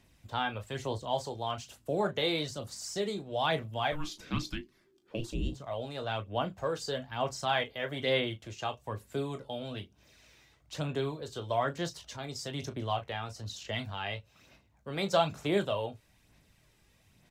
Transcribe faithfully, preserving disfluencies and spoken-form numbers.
Time officials also launched four days of citywide virus testing. Households are only allowed one person outside every day to shop for food only. Chengdu is the largest Chinese city to be locked down since Shanghai. Remains unclear though